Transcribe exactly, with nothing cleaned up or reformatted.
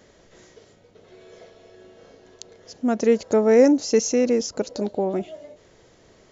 смотреть квн все серии с картунковой